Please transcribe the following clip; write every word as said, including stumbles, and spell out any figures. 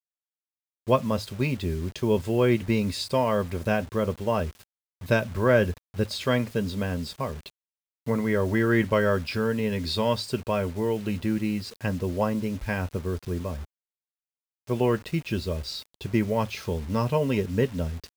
What must we do to avoid being starved of that bread of life, that bread that strengthens man's heart, when we are wearied by our journey and exhausted by worldly duties and the winding path of earthly life? The Lord teaches us to be watchful not only at midnight,